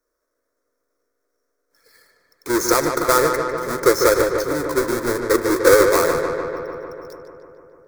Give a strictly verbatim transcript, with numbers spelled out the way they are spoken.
Gesamtrang unter seinem Teamkollegen Eddie Irvine.